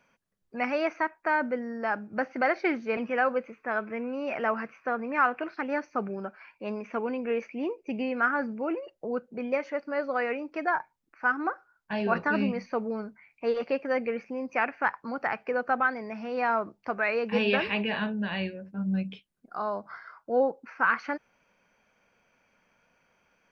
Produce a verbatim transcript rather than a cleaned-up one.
ما هي ثابته بال... بس بلاش الجيم. انت لو بتستخدمي لو هتستخدميه على طول خليها الصابونه. يعني صابون جريسلين تجيبي معاها زبولي وتبليها شويه ميه صغيرين كده، فاهمه؟ ايوه وهتاخدي من اوكي. الصابون. هي كده كده الجريسلين انت عارفه متاكده طبعا ان هي طبيعيه هي جدا. حاجة آمنة، ايوه فاهمك. اه. و- فعشان